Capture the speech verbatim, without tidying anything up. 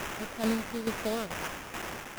are coming through the forest.